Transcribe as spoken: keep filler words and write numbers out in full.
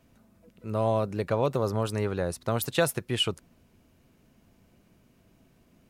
но для кого-то, возможно, являюсь. Потому что часто пишут